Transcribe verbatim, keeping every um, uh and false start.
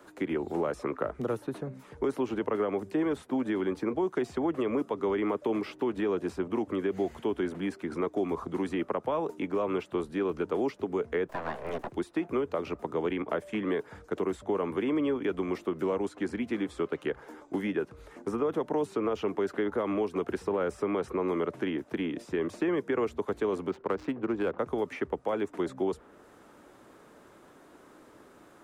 Кирилл Власенко. Здравствуйте. Вы слушаете программу «В теме», в студии Валентин Бойко. Сегодня мы поговорим о том, что делать, если вдруг, не дай бог, кто-то из близких, знакомых, друзей пропал, и главное, что сделать для того, чтобы этого не допустить. Ну и также поговорим о фильме, который в скором времени, я думаю, что белорусские зрители все-таки увидят. Задавать вопросы нашим поисковикам можно, присылая смс на номер три три семь семь. И первое, что хотелось бы спросить, друзья, как вы вообще попали в поисковое